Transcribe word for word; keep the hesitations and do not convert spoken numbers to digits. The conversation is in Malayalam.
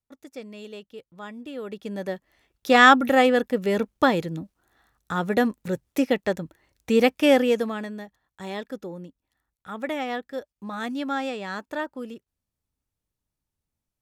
നോർത്ത് ചെന്നൈയിലേക്ക് വണ്ടിയോടിക്കുന്നത് ക്യാബ് ഡ്രൈവർക്ക് വെറുപ്പായിരുന്നു. അവിടം വൃത്തികെട്ടതും തിരക്കേറിയതുമാണെന്ന് അയാൾക്ക് തോന്നി. അവിടെ അയാൾക്ക് മാന്യമായ യാത്രാക്കൂലി